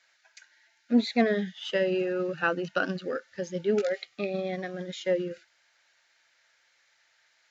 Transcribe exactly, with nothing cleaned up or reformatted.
I'm just going to show you how these buttons work, because they do work, and I'm going to show you